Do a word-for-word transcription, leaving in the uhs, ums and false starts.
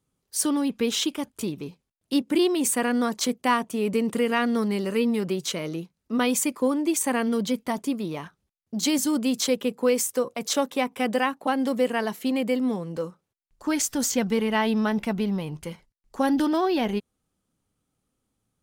Sono i pesci cattivi. I primi saranno accettati ed entreranno nel regno dei cieli, ma i secondi saranno gettati via. Gesù dice che questo è ciò che accadrà quando verrà la fine del mondo. Questo si avvererà immancabilmente. Quando noi arriveremo